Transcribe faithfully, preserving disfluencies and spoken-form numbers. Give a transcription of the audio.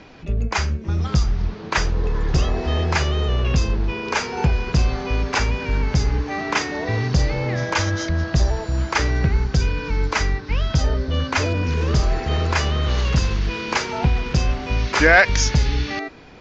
Jax.